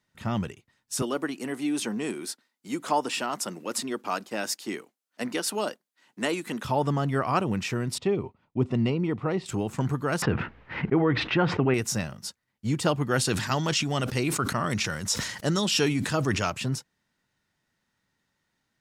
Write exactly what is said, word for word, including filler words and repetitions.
Comedy, celebrity interviews, or news, you call the shots on what's in your podcast queue. And guess what? Now you can call them on your auto insurance too with the Name Your Price tool from Progressive. It works just the way it sounds. You tell Progressive how much you want to pay for car insurance, and they'll show you coverage options